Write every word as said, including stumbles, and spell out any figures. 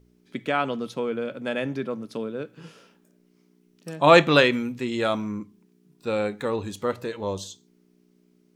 began on the toilet and then ended on the toilet. Yeah. I blame the um the girl whose birthday it was.